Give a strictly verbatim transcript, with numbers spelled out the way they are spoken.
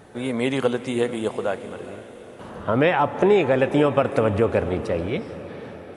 ये मेरी गलती है कि ये खुदा की मर्जी है। हमें अपनी गलतियों पर तवज्जो करनी चाहिए।